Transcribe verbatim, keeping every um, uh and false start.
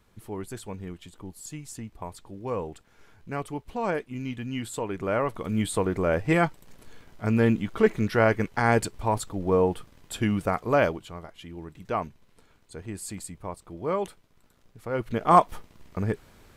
Before is this one here, which is called C C Particle World. Now to apply it, you need a new solid layer. I've got a new solid layer here, and then you click and drag and add Particle World to that layer, which I've actually already done. So here's C C Particle World. If I open it up and I hit